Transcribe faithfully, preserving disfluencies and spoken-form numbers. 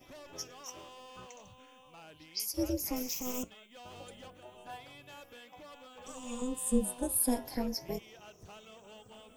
Soothing sunshine. And since this set comes with